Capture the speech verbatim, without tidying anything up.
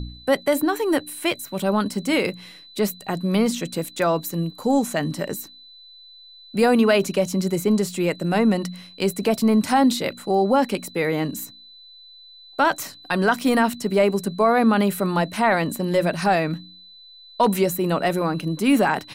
But there's nothing that fits what I want to do, just administrative jobs and call centres. The only way to get into this industry at the moment is to get an internship or work experience. But I'm lucky enough to be able to borrow money from my parents and live at home. Obviously not everyone can do that,